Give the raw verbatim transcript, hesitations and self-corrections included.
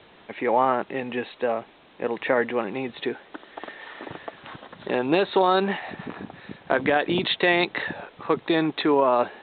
if you want, and just uh, it'll charge when it needs to. And this one, I've got each tank hooked into a